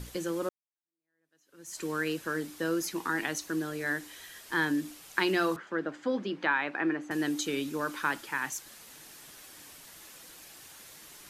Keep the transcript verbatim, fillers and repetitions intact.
is a little bit of a story for those who aren't as familiar. Um, I know for the full deep dive, I'm going to send them to your podcast.